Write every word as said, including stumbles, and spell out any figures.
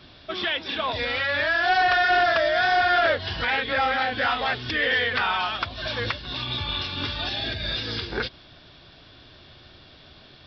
Gente, show! Prende a vacina!